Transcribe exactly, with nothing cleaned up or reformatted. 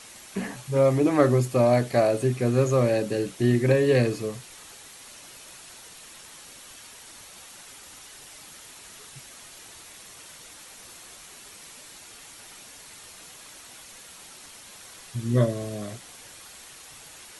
No, a mí no me gustaba casi, ¿qué es eso de- del tigre y eso? No.